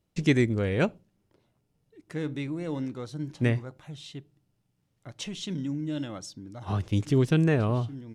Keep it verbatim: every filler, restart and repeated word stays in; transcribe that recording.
어떻게 된 거예요? 그 미국에 온 것은 천구백팔십, 네. 아, 칠십육 년에 왔습니다. 아, 일찍 오셨네요. 칠십육 년.